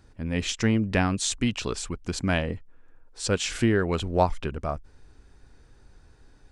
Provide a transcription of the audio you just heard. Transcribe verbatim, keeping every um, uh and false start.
and they streamed down speechless with dismay. Such fear was wafted about